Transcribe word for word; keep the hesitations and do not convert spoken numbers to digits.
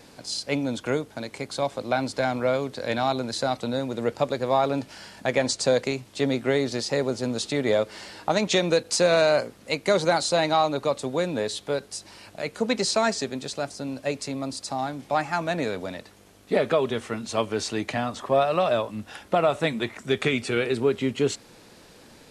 That's England's group, and it kicks off at Lansdowne Road in Ireland this afternoon with the Republic of Ireland against Turkey. Jimmy Greaves is here with us in the studio. I think, Jim, that uh, it goes without saying Ireland have got to win this, but it could be decisive in just less than eighteen months' time. By how many they win it? Yeah, goal difference obviously counts quite a lot, Elton. But I think the, the key to it is what you just